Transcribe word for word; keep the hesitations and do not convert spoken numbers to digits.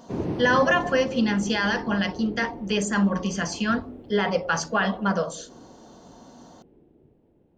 La obra fue financiada con la quinta desamortización, la de Pascual Madoz.